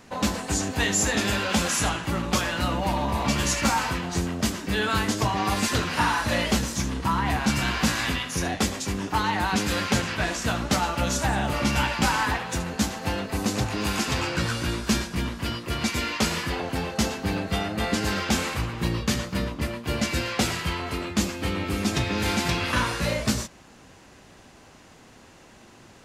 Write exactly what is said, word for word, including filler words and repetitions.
This is the sun from where the warmest cracked. My force of habit. I am an insect. I have to confess I'm proud as hell of that fact. Habit.